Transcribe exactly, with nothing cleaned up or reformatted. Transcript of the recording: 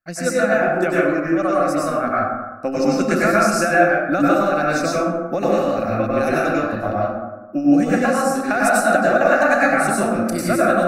حيصير لاعب مبدع من وراء الصناعة، فوجودك كخامس لاعب لا خطر على الشوط ولا خطر على الباقي، هذا النقطة طبعا، وهي حاسة حاسة ولا حتى حاسة